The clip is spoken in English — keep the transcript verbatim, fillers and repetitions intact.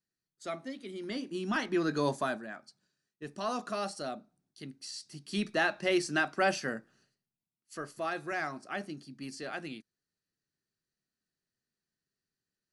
So I'm thinking he may he might be able to go five rounds. If Paulo Costa can to keep that pace and that pressure for five rounds, I think he beats it. I think he